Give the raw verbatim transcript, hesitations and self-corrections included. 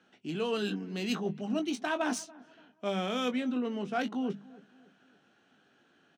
Y luego él me dijo, ¿por dónde estabas? Ah, viendo los mosaicos.